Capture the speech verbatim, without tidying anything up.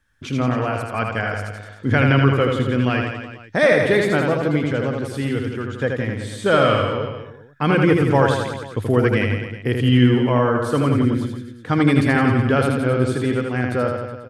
On our last podcast, we've had a number of folks who've been like, hey, Jason, I'd love to meet you. I'd love to see you at the Georgia Tech game. So I'm going to be at the varsity before the game. If you are someone who's coming in town who doesn't know the city of Atlanta,